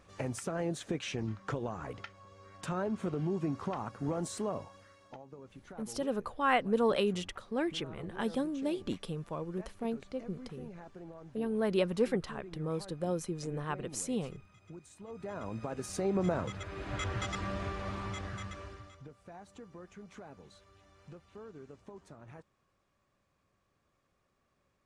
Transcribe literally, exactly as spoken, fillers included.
and science fiction collide. Time for the moving clock runs slow. Instead of a quiet, middle-aged clergyman, a young lady came forward with frank dignity. A young lady of a different type to most of those he was in the habit of seeing. Would slow down by the same amount. The faster Bertrand travels, the further the photon has